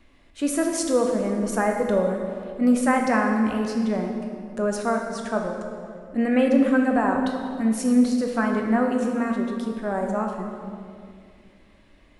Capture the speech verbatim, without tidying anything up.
She set a stool for him beside the door, and he sat down and ate and drank, though his heart was troubled. And the maiden hung about, and seemed to find it no easy matter to keep her eyes off him.